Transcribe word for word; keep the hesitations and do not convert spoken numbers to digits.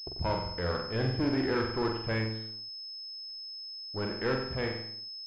pump air into the air storage tanks. When air tank